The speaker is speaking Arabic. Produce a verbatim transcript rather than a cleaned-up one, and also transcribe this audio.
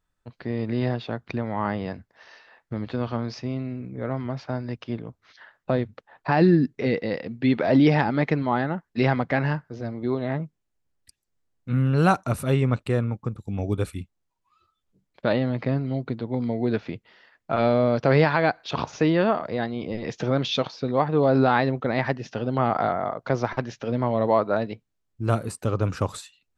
اوكي، ليها شكل معين، من مئتين وخمسين جرام مثلا لكيلو. طيب، هل آه، آه، بيبقى ليها أماكن معينة، ليها مكانها زي ما بيقول يعني؟ مم، لا، في اي مكان ممكن تكون موجودة فيه. في أي مكان ممكن تكون موجودة فيه. آه طب هي حاجة شخصية يعني، استخدام الشخص لوحده، ولا عادي ممكن أي حد يستخدمها، آه كذا حد يستخدمها ورا بعض عادي؟ لا، استخدام شخصي.